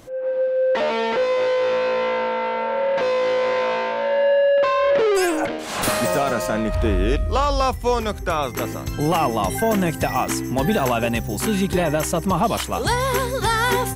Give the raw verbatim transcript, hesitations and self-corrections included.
İdarəsən deyil, lalafon nöqtə azdasan. lalafon nöqtə az. Mobil əlavəni pulsuz yüklə və satmağa başla.